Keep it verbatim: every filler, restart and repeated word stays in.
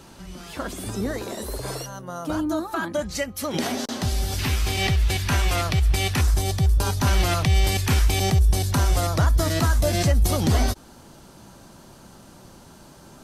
You're serious. Game on. The gentleman.